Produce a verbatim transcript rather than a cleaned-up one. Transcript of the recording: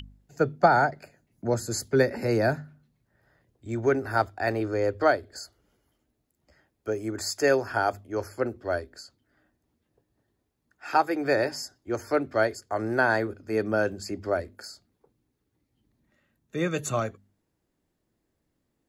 If the back was to split here, you wouldn't have any rear brakes, but you would still have your front brakes. Having this, your front brakes are now the emergency brakes. The other type